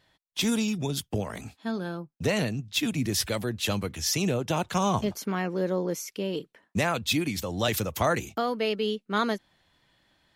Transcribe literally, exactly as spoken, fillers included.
Judy was boring. Hello. Then Judy discovered Chumba Casino dot com. It's my little escape. Now Judy's the life of the party. Oh, baby, mama's...